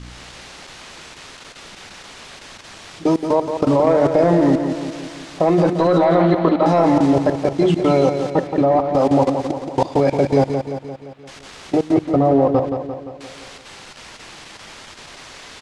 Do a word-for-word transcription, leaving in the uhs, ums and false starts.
بالظبط، اللي هو فاهم عندك دول العالم دي كلها ما تكتفيش بأكلة واحدة أو مطبخ واحد، يعني لازم التنوع ده.